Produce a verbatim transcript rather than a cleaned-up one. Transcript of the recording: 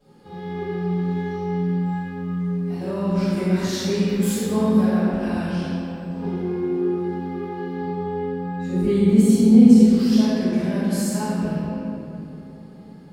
Alors je vais marcher doucement vers la plage. Je vais y dessiner sur chaque grain de sable